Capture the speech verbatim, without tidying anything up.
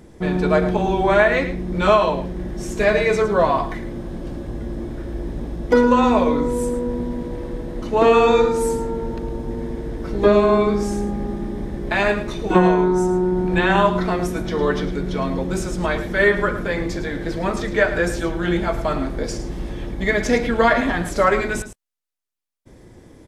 Did I pull away? No. Steady as a rock. Close. Close. Close. And close. Now comes the George of the Jungle. This is my favorite thing to do, because once you get this, you'll really have fun with this. You're going to take your right hand, starting in the